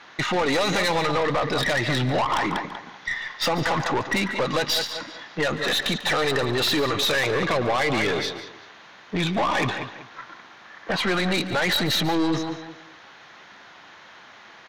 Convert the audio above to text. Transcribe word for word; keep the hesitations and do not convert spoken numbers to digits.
forty. The other thing I want to note about this guy, he's wide. Some come to a peak, but let's, you know, just keep turning him and you'll see what I'm saying. Look how wide he is. He's wide. That's really neat. Nice and smooth.